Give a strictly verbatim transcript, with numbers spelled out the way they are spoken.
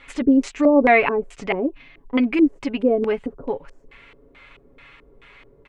to be strawberry ice today, and goose to begin with, of course.